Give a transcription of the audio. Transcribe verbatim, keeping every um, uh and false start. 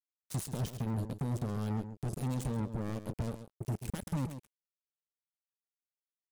discussion that goes on with anything abroad about the